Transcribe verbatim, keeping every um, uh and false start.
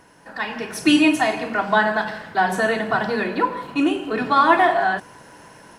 Kind experience ആയിരിക്കും റംബാൻ എന്ന Lal sir എന്നെ പറഞ്ഞു കഴിഞ്ഞു. ഇനി ഒരുപാട്